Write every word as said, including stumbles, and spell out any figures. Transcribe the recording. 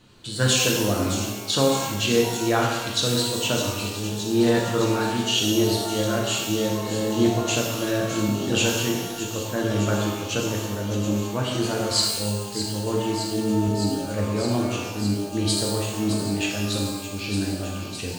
ze szczegółami, co, gdzie, jak i co jest potrzebne, żeby nie gromadzić, czy nie zbierać nie, niepotrzebne rzeczy, tylko te najbardziej potrzebne, które będą właśnie zaraz po tej powodzie z innym regionom, czy tym miejscowościom, z tym mieszkańcom, którzy najbardziej ucierpią.